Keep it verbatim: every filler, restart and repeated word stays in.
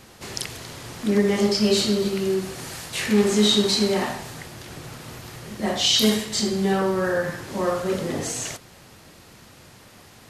your meditation, do you transition to that that shift to knower or witness?